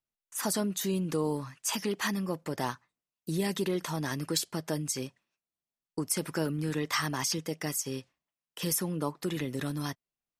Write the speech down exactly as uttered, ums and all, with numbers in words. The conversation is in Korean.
서점 주인도 책을 파는 것보다 이야기를 더 나누고 싶었던지 우체부가 음료를 다 마실 때까지 계속 넋두리를 늘어놓았다.